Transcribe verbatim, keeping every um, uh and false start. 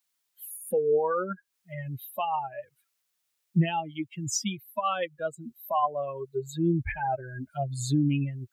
four, and five. Now you can see five doesn't follow the zoom pattern of zooming in